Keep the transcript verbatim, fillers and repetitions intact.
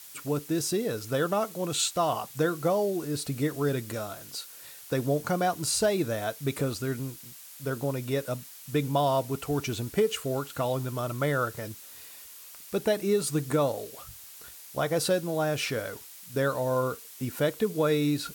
what this is. They're not going to stop. Their goal is to get rid of guns. They won't come out and say that because they're they're going to get a big mob with torches and pitchforks calling them un-American. But that is the goal. Like I said in the last show, there are effective ways